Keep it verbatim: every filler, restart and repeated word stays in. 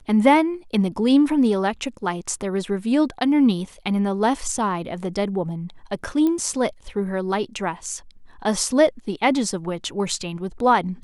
And then, in the gleam from the electric lights, there was revealed underneath and in the left side of the dead woman a clean slit through her light dress, a slit the edges of which were stained with blood.